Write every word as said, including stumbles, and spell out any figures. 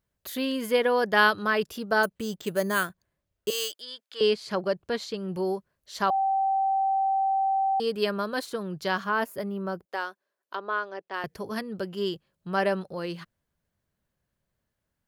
ꯊ꯭ꯔꯤ ꯓꯤꯔꯣꯗ ꯃꯥꯏꯊꯤꯕ ꯄꯤꯈꯤꯕꯅ ꯑꯦ.ꯏ.ꯀꯦ ꯁꯧꯒꯠꯄꯁꯤꯡꯕꯨ ꯁ꯭ꯇꯦꯗꯤꯌꯝ ꯑꯃꯁꯨꯡ ꯖꯍꯥꯖ ꯑꯅꯤꯃꯛꯇ ꯑꯃꯥꯡ ꯑꯇꯥ ꯊꯣꯛꯍꯟꯕꯒꯤ ꯃꯔꯝ ꯑꯣꯏ